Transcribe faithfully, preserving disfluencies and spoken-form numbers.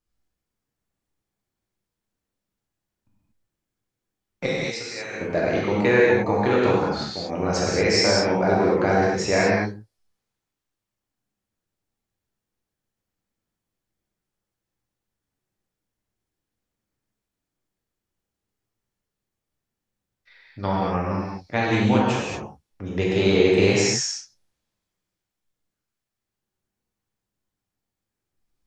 Eh, Eso te iba a preguntar, ¿y con qué, con qué lo tomas? ¿Con alguna cerveza o algo local especial? No, no, no, no. Calimocho. ¿De qué, de qué es?